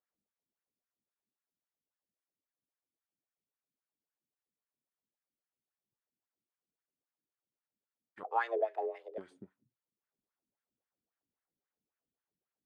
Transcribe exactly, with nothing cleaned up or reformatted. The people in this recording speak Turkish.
Aynı bedenle gidiyorsun.